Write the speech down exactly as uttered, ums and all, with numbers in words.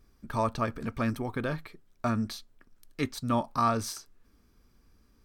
card type in a Planeswalker deck, and it's not as